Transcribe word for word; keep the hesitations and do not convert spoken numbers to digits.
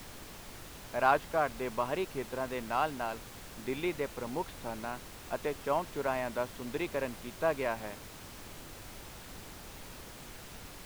ਰਾਜਘਾਟ ਦੇ ਬਾਹਰੀ ਖੇਤਰਾਂ ਦੇ ਨਾਲ ਨਾਲ ਦਿੱਲੀ ਦੇ ਪ੍ਰਮੁੱਖ ਸਥਾਨਾਂ ਅਤੇ ਚੌਕ ਚੁਰਾਹਿਆਂ ਦਾ ਸੁੰਦਰੀਕਰਨ ਕੀਤਾ ਗਿਆ ਹੈ।